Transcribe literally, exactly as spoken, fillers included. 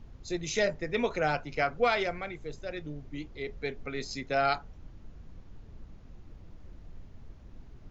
sedicente democratica, guai a manifestare dubbi e perplessità.